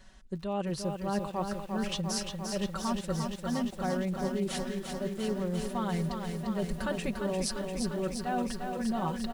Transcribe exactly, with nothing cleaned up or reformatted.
The daughters of Black Hawk merchants had a confident, uninquiring belief that they were refined, and that the country girls who worked out were not.